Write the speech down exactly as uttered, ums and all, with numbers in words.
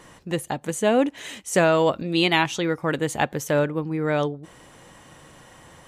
this episode. So me and Ashley recorded this episode when we were